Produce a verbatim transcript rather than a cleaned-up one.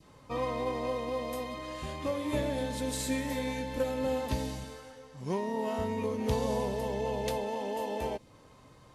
O Yesus ipralah o ang lunod.